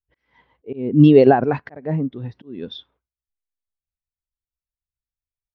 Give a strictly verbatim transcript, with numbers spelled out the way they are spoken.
eh, nivelar las cargas en tus estudios?